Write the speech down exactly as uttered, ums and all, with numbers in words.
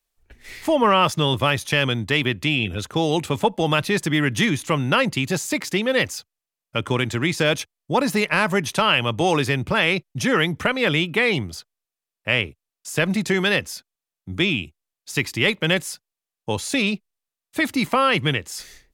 Former Arsenal Vice-Chairman David Dein has called for football matches to be reduced from ninety to sixty minutes. According to research, what is the average time a ball is in play during Premier League games? A. seventy-two minutes. B. sixty-eight minutes. Or C. fifty-five minutes.